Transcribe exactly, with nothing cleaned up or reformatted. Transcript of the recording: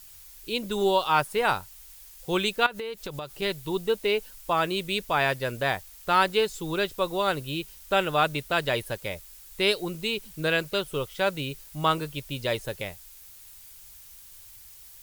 हिंदुएं आसेआ होलिका दे चबक्खै दुद्ध ते पानी बी पाया जंदा ऐ तां जे सूरज भगवान गी धन्नवाद दित्ता जाई सकै ते उं'दी नरंतर सुरक्षा दी मंग कीती जाई सकै।